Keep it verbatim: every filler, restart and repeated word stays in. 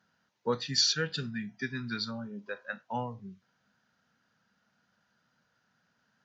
but he certainly didn't desire that an army